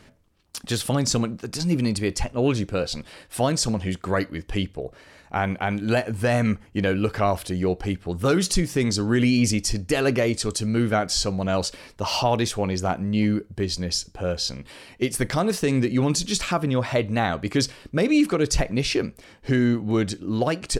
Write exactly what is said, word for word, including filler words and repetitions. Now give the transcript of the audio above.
Just find someone that doesn't even need to be a technology person. Find someone who's great with people, and and let them, you know, look after your people. Those two things are really easy to delegate or to move out to someone else. The hardest one is that new business person. It's the kind of thing that you want to just have in your head now, because maybe you've got a technician who would like to